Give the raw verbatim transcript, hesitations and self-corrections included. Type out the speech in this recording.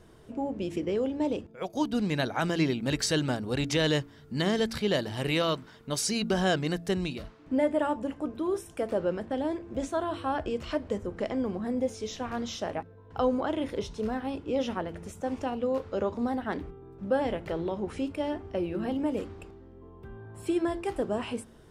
بفيديو الملك. عقود من العمل للملك سلمان ورجاله نالت خلالها الرياض نصيبها من التنمية. نادر عبد القدوس كتب مثلا: بصراحة يتحدث كأنه مهندس يشرح عن الشارع أو مؤرخ اجتماعي يجعلك تستمتع له رغما عنه. بارك الله فيك أيها الملك. فيما كتب حسين